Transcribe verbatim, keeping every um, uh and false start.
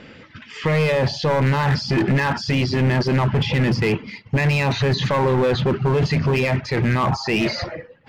Freire saw Nazism as an opportunity; many of his followers were politically active Nazis.